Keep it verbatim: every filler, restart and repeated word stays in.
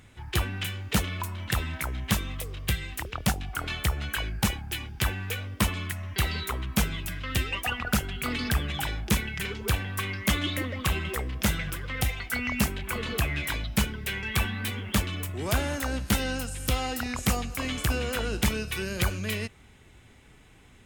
When I first saw you, something stirred within me.